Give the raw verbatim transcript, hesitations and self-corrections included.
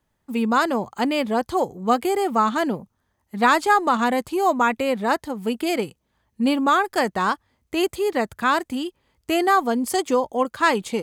વિમાનો અને રથો વગેરે વાહનો, રાજા મહારથીઓ માટે રથ વિગેરે નિર્માણ કરતા તેથી રથકારથી તેના વંશજો ઓળખાય છે.